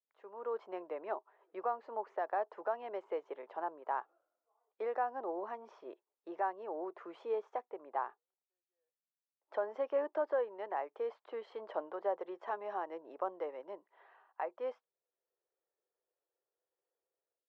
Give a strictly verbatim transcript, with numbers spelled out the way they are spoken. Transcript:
줌으로 진행되며 유광수 목사가 두 강의 메시지를 전합니다. 일 강은 오후 한 시, 이 강이 오후 두 시에 시작됩니다. 전 세계에 흩어져 있는 알티에스 출신 전도자들이 참여하는 이번 대회는 알티에스